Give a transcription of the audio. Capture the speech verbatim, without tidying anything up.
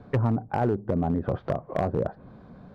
ihan älyttömän isosta asiasta.